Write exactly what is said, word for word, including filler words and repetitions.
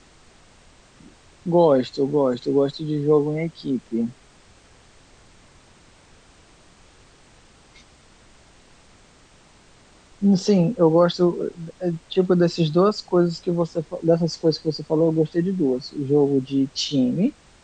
Gosto, gosto, gosto de jogo em equipe. Sim, eu gosto, é, tipo, desses duas coisas que você, fa- dessas coisas que você falou, eu gostei de duas. O jogo de time